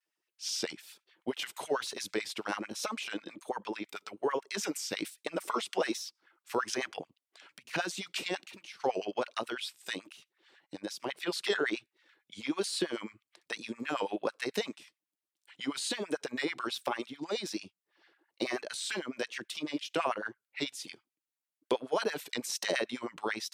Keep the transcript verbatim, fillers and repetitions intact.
safe, which of course is based around an assumption and core belief that the world isn't safe in the first place. For example, because you can't control what others think, and this might feel scary, you assume that you know what they think. You assume that the neighbors find you lazy, and assume that your teenage daughter hates you. But what if instead you embraced